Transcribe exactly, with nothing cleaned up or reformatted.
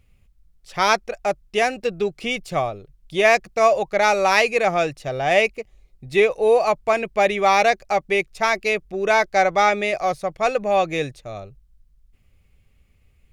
छात्र अत्यन्त दुखी छल किएक तऽ ओकरा लागि रहल छलैक जे ओ अपन परिवारक अपेक्षाकेँ पूरा करबामे असफल भऽ गेल छल।